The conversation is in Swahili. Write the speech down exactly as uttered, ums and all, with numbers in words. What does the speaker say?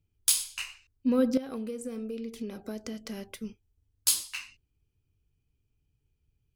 Moja ongeza mbili tunapata tatu.